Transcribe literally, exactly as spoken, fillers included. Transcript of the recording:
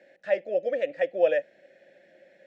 ใครกลัวกูไม่เห็นใครกลัวเลย